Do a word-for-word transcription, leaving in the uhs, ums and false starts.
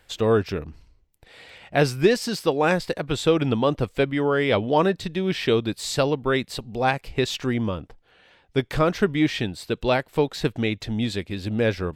storage room. As this is the last episode in the month of February, I wanted to do a show that celebrates Black History Month. The contributions that Black folks have made to music is immeasurable.